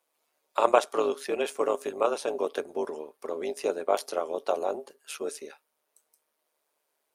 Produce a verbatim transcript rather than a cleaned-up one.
Ambas producciones fueron filmadas en Gotemburgo, provincia de Västra Götaland, Suecia.